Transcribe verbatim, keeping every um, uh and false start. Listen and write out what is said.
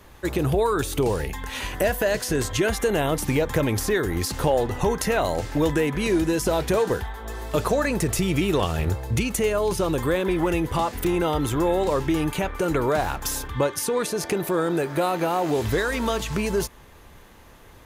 American Horror Story. F X has just announced the upcoming series called Hotel will debut this October. According to T V Line, details on the Grammy-winning pop phenom's role are being kept under wraps, but sources confirm that Gaga will very much be the